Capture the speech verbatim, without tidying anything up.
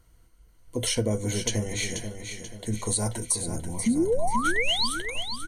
Potrzeba wyrzeczenia się tylko za te cele można odpuścić wszystko.